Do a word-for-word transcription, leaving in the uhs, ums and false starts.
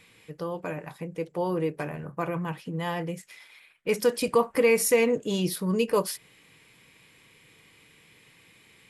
sobre todo para la gente pobre, para los barrios marginales. Estos chicos crecen y su única opción